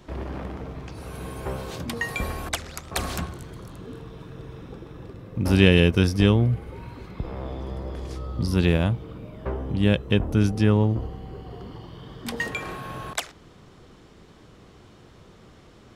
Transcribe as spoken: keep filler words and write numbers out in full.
Зря я это сделал. Зря я это сделал.